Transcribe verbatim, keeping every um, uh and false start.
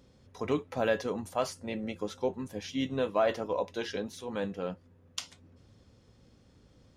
Produktpalette umfasst neben Mikroskopen verschiedene weitere optische Instrumente.